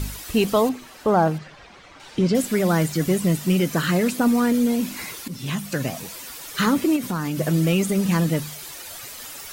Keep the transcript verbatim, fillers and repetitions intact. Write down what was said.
People, love. You just realized your business needed to hire someone yesterday. How can you find amazing candidates